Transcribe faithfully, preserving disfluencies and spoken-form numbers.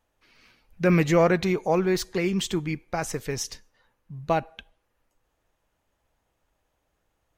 The majority always claims to be pacifist, but